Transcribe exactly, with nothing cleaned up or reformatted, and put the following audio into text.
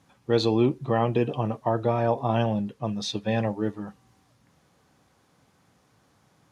"Resolute" grounded on Argyle Island on the Savannah River.